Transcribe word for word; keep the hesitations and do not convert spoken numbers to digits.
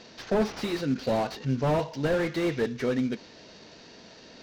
Fourth season plot involved Larry David joining the